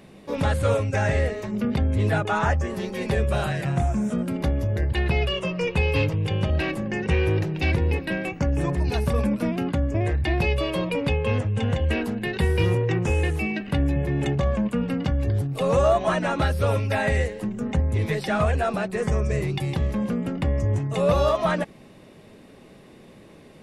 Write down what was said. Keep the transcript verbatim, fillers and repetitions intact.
Kumasonga eh, ina bahati nyingine mbaya. Suku Masonga. Oh mwana Masonga eh, imeshaona mateso mengi. Oh mwana